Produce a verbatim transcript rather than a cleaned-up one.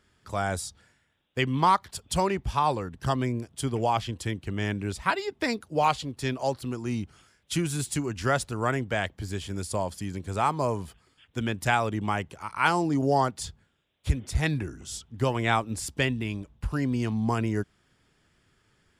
class. They mocked Tony Pollard coming to the Washington Commanders. How do you think Washington ultimately chooses to address the running back position this offseason? Because I'm of the mentality, Mike, I only want contenders going out and spending premium money. Or